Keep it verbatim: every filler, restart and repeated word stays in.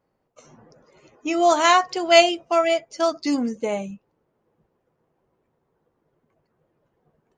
You will have to wait for it till doomsday.